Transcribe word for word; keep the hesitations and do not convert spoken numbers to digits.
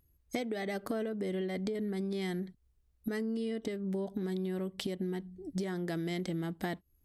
Edward Akol obedo ladit manyien ma ngiyo te buk ma nyuto kit ma jangamente mapat